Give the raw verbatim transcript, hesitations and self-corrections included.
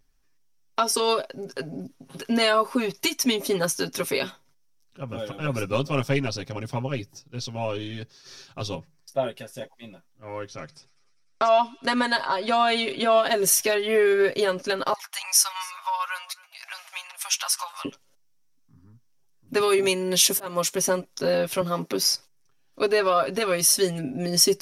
Alltså, när jag har skjutit min finaste trofé. Ja, men, ja, men det behöver inte vara den finaste, kan man ju favorit. Det som var i, alltså... Starkaste jaktminne. Ja, exakt. Ja, nej men jag, jag älskar ju egentligen allting som var runt, runt min första skovel. Mm. Det var ju min tjugofemårspresent från Hampus. Och det var, det var ju svinmysigt.